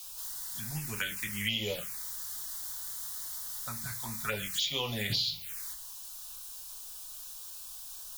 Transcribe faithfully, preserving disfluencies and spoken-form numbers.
el mundo en el que vivía, tantas contradicciones,